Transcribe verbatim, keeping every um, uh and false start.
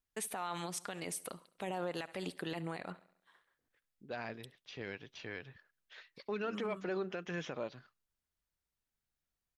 Estábamos con esto para ver la película nueva. Dale, chévere, chévere. Una última Mm, pregunta antes de cerrar.